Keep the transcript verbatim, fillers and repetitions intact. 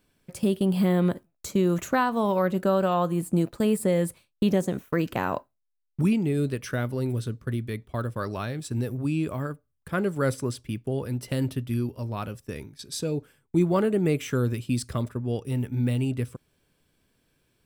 taking him to travel or to go to all these new places, he doesn't freak out. We knew that traveling was a pretty big part of our lives and that we are kind of restless people and tend to do a lot of things. So we wanted to make sure that he's comfortable in many different